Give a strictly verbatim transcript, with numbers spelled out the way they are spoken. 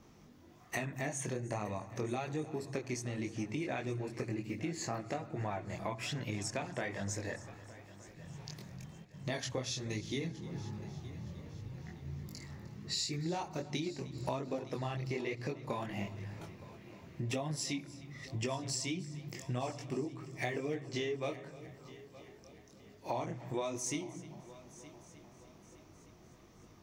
M S Randhawa. तो लाजवाब पुस्तक किसने लिखी थी? लाजवाब पुस्तक लिखी थी शांता कुमार ने। ऑप्शन ए इसका राइट आंसर है। नेक्स्ट क्वेश्चन देखिए, शिमला अतीत और वर्तमान के लेखक कौन हैं? John C John C Northbrook, Edward जे बक और वाल्सी